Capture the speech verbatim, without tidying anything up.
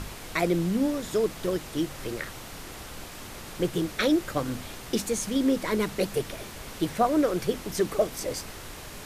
einem nur so durch die Finger. Mit dem Einkommen ist es wie mit einer Bettdecke, die vorne und hinten zu kurz ist.